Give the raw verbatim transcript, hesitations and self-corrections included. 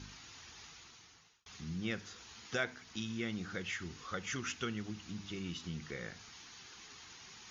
Нет, так и я не хочу. Хочу что-нибудь интересненькое.